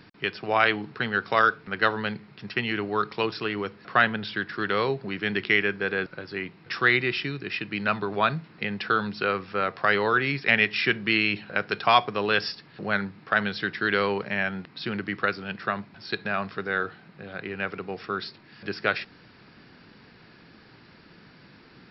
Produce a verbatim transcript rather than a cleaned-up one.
It's why Premier Clark and the government continue to work closely with Prime Minister Trudeau. We've indicated that as, as a trade issue, this should be number one in terms of uh, priorities, and it should be at the top of the list when Prime Minister Trudeau and soon-to-be President Trump sit down for their uh, inevitable first discussion.